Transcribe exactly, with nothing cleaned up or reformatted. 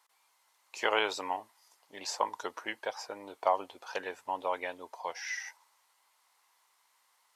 Curieusement, il semble que plus personne ne parle de prélèvement d'organes aux proches.